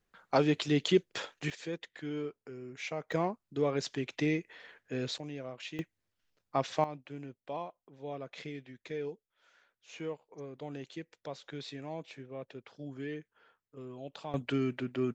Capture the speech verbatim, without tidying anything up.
avec l'équipe du fait que euh, chacun doit respecter euh, son hiérarchie afin de ne pas voilà, créer du chaos sur, euh, dans l'équipe parce que sinon tu vas te trouver euh, en train de, de, de,